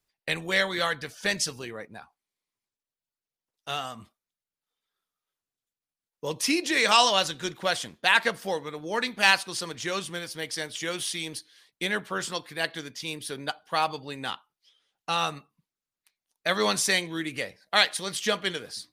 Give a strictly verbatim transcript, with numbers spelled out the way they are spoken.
and where we are defensively right now. Um. Well, T J Hollow has a good question. Backup forward, but awarding Pascal some of Joe's minutes makes sense. Joe seems interpersonal connector of the team, so not, probably not. Um, everyone's saying Rudy Gay. All right, so let's jump into this.